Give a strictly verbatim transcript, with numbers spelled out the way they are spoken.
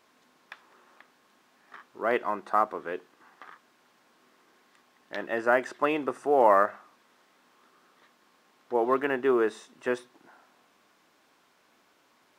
right on top of it. And as I explained before, what we're going to do is just